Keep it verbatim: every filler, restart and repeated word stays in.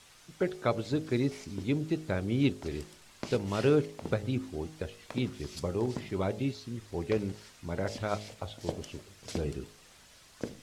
پٮ۪ٹھ قبضہٕ کٔرِتھ یِم تہِ تعمیٖر کٔرِتھ تہٕ مرٲٹھۍ بحری فوج تشکیل دِتھ بڑوو شیواجی سٕنٛدۍ فوجن مراٹھا اثر و رسوخُک دٲیرٕ۔